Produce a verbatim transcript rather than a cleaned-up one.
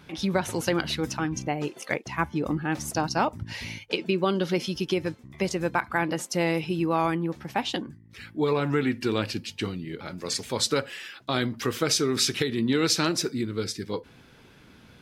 Thank you, Russell, so much for your time today. It's great to have you on How to Start Up. It'd be wonderful if you could give a bit of a background as to who you are and your profession. Well, I'm really delighted to join you. I'm Russell Foster. I'm Professor of Circadian Neuroscience at the University of Oxford.